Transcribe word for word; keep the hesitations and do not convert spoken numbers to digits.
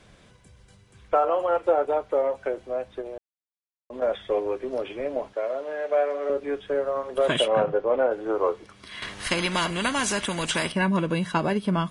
سلام عرض ادب دارم خدمت نصرآبادی مجری محترم برنامه رادیو تهران و شنوندگان عزیز رادیو. خیلی ممنونم ازتون، متشکرم. حالا با این خبری که من